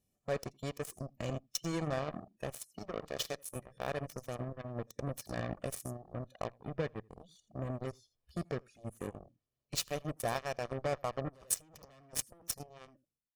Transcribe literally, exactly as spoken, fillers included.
Heute geht es um ein Thema, das viele unterschätzen, gerade im Zusammenhang mit emotionalem Essen und auch Übergewicht, nämlich People-Pleasing. Ich spreche mit Sarah darüber, warum jahrzehntelanges Funktionieren